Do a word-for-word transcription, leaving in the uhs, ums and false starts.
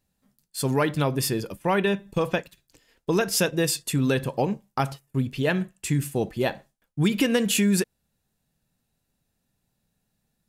So right now this is a Friday, perfect. But let's set this to later on at three p m to four p m We can then choose